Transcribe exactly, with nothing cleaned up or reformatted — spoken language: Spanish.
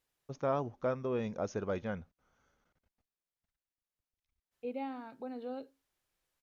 Estabas buscando en Azerbaiyán. Era, bueno, yo